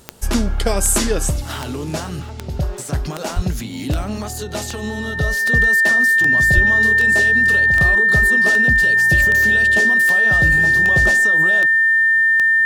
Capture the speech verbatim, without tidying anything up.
Du kassierst. Hallo Nan, sag mal an, wie lang machst du das schon, ohne dass du das kannst? Du machst immer nur denselben Dreck, Arroganz und random Text. Ich würd vielleicht jemand feiern, wenn du mal besser rap.